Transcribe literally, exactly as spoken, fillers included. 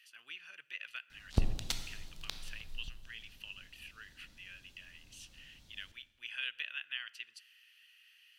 Now, we've heard a bit of that narrative in the U K, but I would say it wasn't really followed through from the early days. You know, we, we heard a bit of that narrative in